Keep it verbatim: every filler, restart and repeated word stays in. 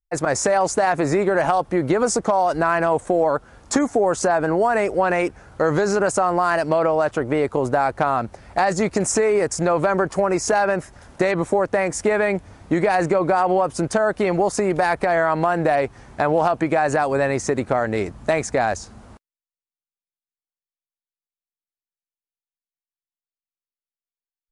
As my sales staff is eager to help you, give us a call at nine oh four, two four seven, one eight one eight or visit us online at moto electric vehicles dot com. As you can see, it's November twenty-seventh, day before Thanksgiving. You guys go gobble up some turkey, and we'll see you back here on Monday, and we'll help you guys out with any city car need. Thanks, guys.